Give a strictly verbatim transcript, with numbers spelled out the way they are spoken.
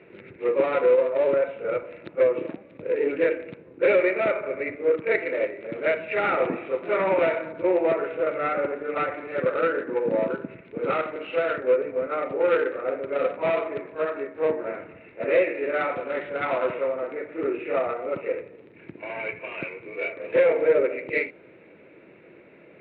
bravado and all that stuff, because uh, it'll just build him up for me for picking at him. And that's childish. So put all that Goldwater stuff out of it. You're like you never heard of Goldwater. We're not concerned with him. We're not worried about him. We've got a positive, affirmative program. And edit it out the next hour or so when I get through the shot and look at it. All right, fine. We'll do that. And tell Bill if you can't